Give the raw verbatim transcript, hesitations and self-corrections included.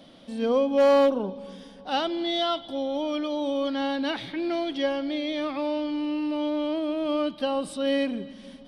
الزبر أم يقولون نحن جميع منتصر